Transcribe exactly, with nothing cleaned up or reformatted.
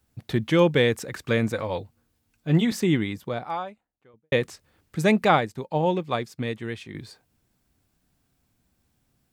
to Joe Bates Explains It All, a new series where I, Joe Bates, present guides to all of life's major issues.